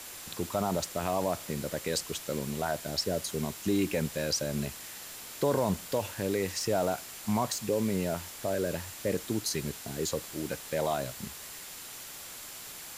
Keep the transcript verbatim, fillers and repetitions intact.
kun Kanadasta vähän avattiin tätä keskustelua, niin lähdetään sieltä suunnalta liikenteeseen, niin Toronto, eli siellä Max Domi ja Tyler Bertuzzi, nyt nämä isot uudet pelaajat, niin